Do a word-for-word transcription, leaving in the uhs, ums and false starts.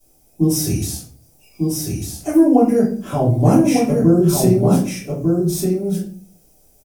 We'll cease. We'll cease. Ever wonder how much a bird sings? How much a bird sings?